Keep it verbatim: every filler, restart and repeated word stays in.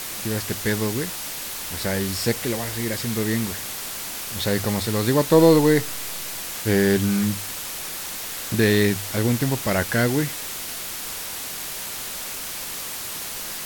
chido este pedo, güey. O sea, y sé que lo van a seguir haciendo bien, güey. O sea, y como se los digo a todos, güey, eh, de algún tiempo para acá, güey,